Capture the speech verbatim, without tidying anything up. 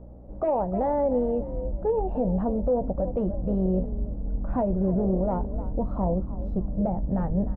ก่อนหน้านี้ก็ยังเห็นทำตัวปกติดีใครจะรู้ล่ะว่าเขาคิดแบบนั้น